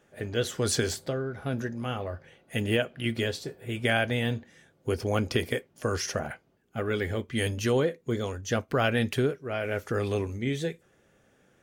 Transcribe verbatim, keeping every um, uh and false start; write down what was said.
And this was his third hundred-miler. And yep, you guessed it, he got in with one ticket, first try. I really hope you enjoy it. We're going to jump right into it right after a little music.